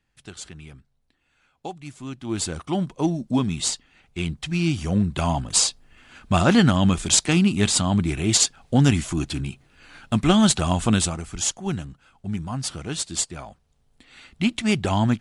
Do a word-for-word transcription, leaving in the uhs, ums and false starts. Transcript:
geneem. Op die foto is 'n klomp ou oomies en twee jong dames. Maar hulle name verskyn nie eers saam met die res onder die foto nie. In plaas daarvan is daar 'n verskoning om die mans gerus te stel. Die twee dames